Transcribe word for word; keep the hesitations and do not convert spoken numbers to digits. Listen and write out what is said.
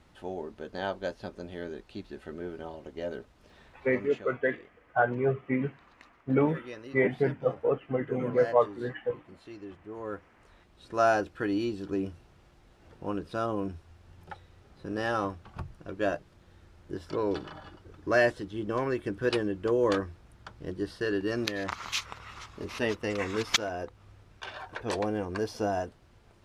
forward. But now I've got something here that keeps it from moving all together. Radio Protect and New Steel Blue created the first multimedia corporation. You can see this drawer slides pretty easily on its own. So now I've got this little latch that you normally can put in a door and just set it in there. And same thing on this side. Put one in on this side